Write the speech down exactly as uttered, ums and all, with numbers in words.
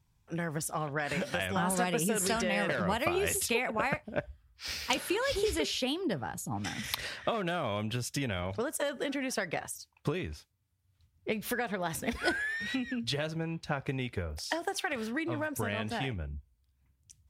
nervous already. This last already. episode he's so we did. Nervous. What are you scared? Why are... I feel like he's ashamed of us almost. Oh, no. I'm just, you know. Well, let's uh, introduce our guest. Please. I forgot her last name. Jasmine Takanikos. Oh, that's right. I was reading your website. Brand Human.